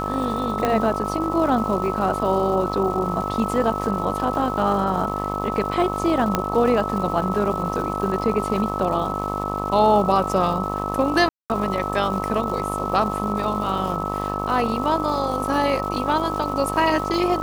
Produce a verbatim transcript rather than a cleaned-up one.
음, 그래가지고 친구랑 거기 가서 조금 막 비즈 같은 거 사다가 이렇게 팔찌랑 목걸이 같은 거 만들어 본 적 있었는데 되게 재밌더라. 어, 맞아. 동대문 가면 약간 그런 거 있어. 난 분명한, 아, 이만 원 사, 이만 원 정도 사야지